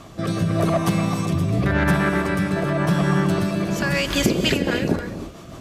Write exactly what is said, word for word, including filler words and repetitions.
Sorry, this video